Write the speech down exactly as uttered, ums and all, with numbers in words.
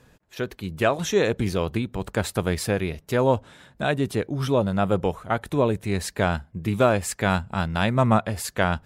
Všetky ďalšie epizódy podcastovej série Telo nájdete už len na weboch Aktuality bodka es ká, Diva bodka es ká a Najmama bodka es ká